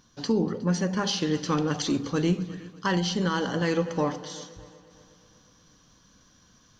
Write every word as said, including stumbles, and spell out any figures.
Tur ma setax jirritorna Tripoli għaliex ingħalaq l-ajruport.